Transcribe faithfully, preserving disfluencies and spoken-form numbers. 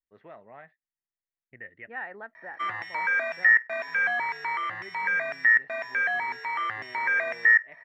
as well, right? He did, yep. Yeah, I loved that novel. So. Originally, this was released for